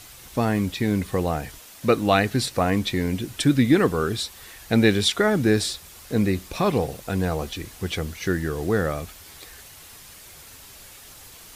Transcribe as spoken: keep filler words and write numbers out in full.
fine-tuned for life. But life is fine-tuned to the universe, and they describe this in the puddle analogy, which I'm sure you're aware of.